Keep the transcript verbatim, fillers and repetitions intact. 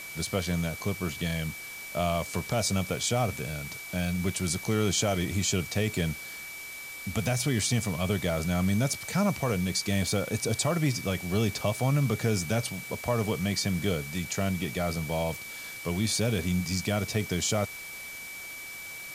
especially in that Clippers game, uh, for passing up that shot at the end, and which was a clearly shot he, he should have taken. But that's what you're seeing from other guys now. I mean, that's kind of part of Nick's game. So it's it's hard to be like really tough on him because that's a part of what makes him good. The trying to get guys involved. But we've said it. He, he's got to take those shots.